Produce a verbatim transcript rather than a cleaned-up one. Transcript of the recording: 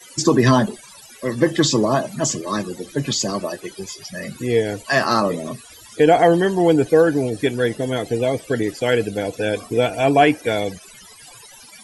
still behind it. Or Victor Saliva. Not Saliva, but Victor Salva, I think was his name. Yeah. I, I don't know. And I remember when the third one was getting ready to come out because I was pretty excited about that. Because I, I like uh,